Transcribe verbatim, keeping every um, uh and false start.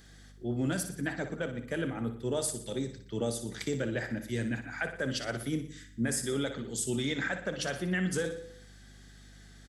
وبمناسبه ان احنا كنا بنتكلم عن التراث وطريقه التراث والخيبه اللي احنا فيها، ان احنا حتى مش عارفين، الناس اللي يقول لك الاصوليين حتى مش عارفين نعمل زي